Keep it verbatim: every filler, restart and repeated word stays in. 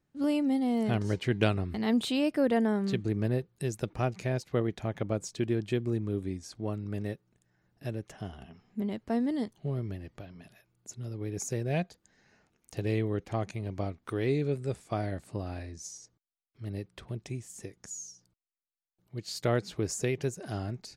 Ghibli Minute. I'm Richard Dunham. And I'm Chieko Dunham. Ghibli Minute is the podcast where we talk about Studio Ghibli movies one minute at a time. Minute by minute. Or minute by minute. It's another way to say that. Today we're talking about Grave of the Fireflies, minute twenty-six, which starts with Seita's aunt